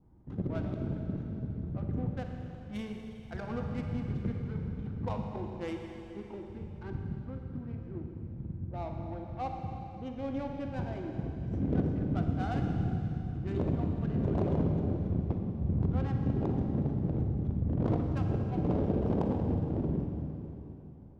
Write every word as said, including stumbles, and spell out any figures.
Voilà. Donc il faut faire. Et alors l'objectif, ce que je peux vous dire comme conseil, c'est qu'on fait un petit peu tous les jours. Là, vous voyez, hop, les oignons c'est pareil. Ici, là c'est le passage. Vous allez mettre entre les oignons. Dans un petit peu. Comme ça, vous prend.